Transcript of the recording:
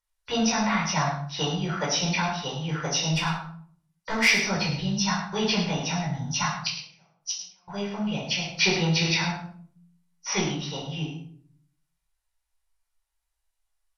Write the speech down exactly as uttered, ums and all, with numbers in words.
边疆大将田豫和千招，田豫和千招都是坐镇边疆、威震北疆的名将，威风远震、制边之称，次于田豫。